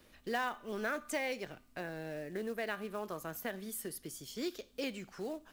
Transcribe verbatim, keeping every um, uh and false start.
Là, on intègre euh, le nouvel arrivant dans un service spécifique et du coup,